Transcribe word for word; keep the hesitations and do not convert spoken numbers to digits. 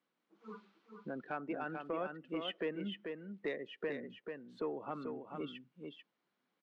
Und dann kam die dann Antwort, kam die Antwort ich, bin, ich bin, der ich bin. Der ich bin. So haben so ich, ich